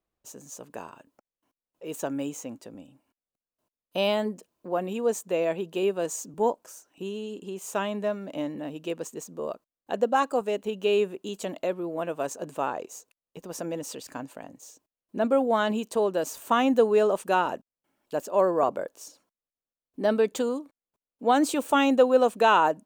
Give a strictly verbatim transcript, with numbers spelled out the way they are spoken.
presence of God. It's amazing to me. And when he was there, he gave us books. He he signed them, and uh, he gave us this book. At the back of it, he gave each and every one of us advice. It was a minister's conference. Number one, he told us, find the will of God. That's Oral Roberts. Number two, once you find the will of God,